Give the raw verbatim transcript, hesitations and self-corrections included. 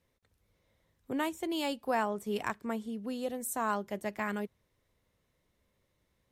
Wnaethon ni ei gweld hi ac mae hi wir yn sâl gydag annoedd.